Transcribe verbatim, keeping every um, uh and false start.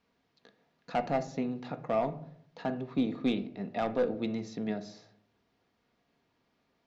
Kartar Singh Thakral, Tan Hwee Hwee, and Albert Winsemius.